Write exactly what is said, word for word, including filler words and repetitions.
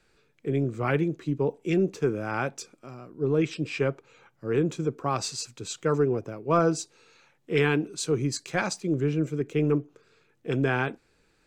and inviting people into that uh, relationship or into the process of discovering what that was. And so he's casting vision for the kingdom, and that